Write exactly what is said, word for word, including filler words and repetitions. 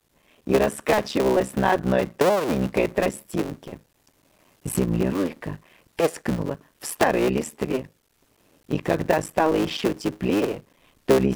и раскачивалась на одной тоненькой тростинке. Землеройка пискнула в старой листве. И когда стало еще теплее, то